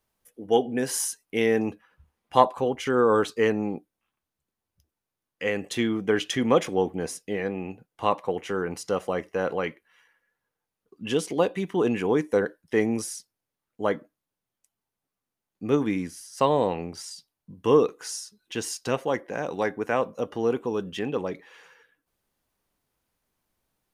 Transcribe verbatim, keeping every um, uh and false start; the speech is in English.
wokeness in pop culture, or in and too there's too much wokeness in pop culture and stuff like that. Like, just let people enjoy their things like movies, songs, books, just stuff like that, like without a political agenda. Like,